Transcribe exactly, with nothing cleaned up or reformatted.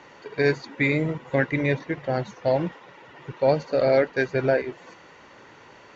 is being continuously transformed because the Earth is alive.